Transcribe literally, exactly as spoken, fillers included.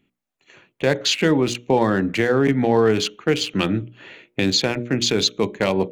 Dexter was born Jerry Morris Chrisman in San Francisco, California.